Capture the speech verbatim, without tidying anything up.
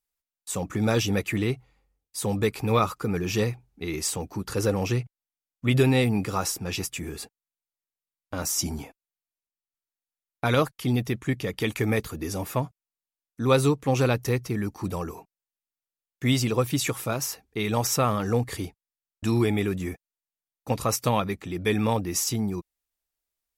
Son plumage immaculé, son bec noir comme le jais et son cou très allongé lui donnaient une grâce majestueuse. Un cygne. Alors qu'il n'était plus qu'à quelques mètres des enfants, l'oiseau plongea la tête et le cou dans l'eau. Puis il refit surface et lança un long cri, doux et mélodieux, contrastant avec les bêlements des cygnes